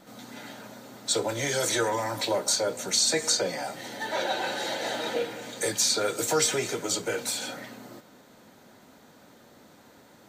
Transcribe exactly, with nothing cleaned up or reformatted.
So when you have your alarm clock set for six a m, it's, uh, the first week it was a bit